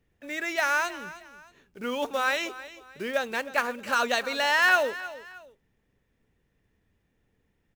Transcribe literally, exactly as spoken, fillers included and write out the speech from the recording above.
นี่หรือยังรู้ไหมเรื่องนั้นกลายเป็นข่าวใหญ่ไปแล้ว